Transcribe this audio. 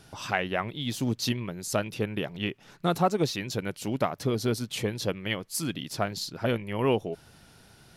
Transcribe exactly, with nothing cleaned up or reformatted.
海洋艺术金门三天两夜。那它这个行程的主打特色是全程没有自理餐食，还有牛肉火